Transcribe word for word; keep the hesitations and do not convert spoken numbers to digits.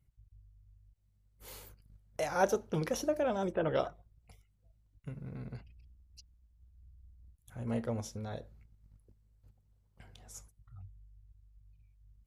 いやー、ちょっと昔だからな、みたいなのが。うん、曖昧かもしれない。いや、そ